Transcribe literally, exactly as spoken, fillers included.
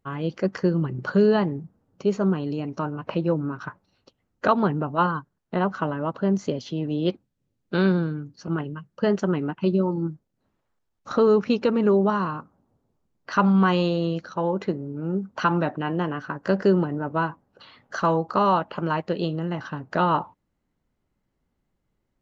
ก็คือเหมือนเพื่อนที่สมัยเรียนตอนมัธยมอะค่ะก็เหมือนแบบว่าได้รับข่าวร้ายว่าเพื่อนเสียชีวิตอืมสมัยมัธเพื่อนสมัยมัธยมคือพี่ก็ไม่รู้ว่าทำไมเขาถึงทำแบบนั้นน่ะนะคะก็คือเหมือนแบบว่าเขาก็ทำร้ายตัวเองนั่นแหละค่ะก็